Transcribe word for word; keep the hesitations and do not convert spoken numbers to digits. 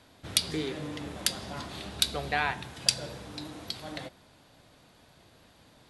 บีบลงได้